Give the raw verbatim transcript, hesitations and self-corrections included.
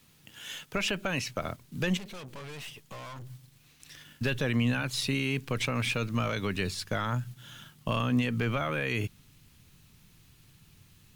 Proszę Państwa, będzie to opowieść o determinacji, począwszy od małego dziecka, o niebywałej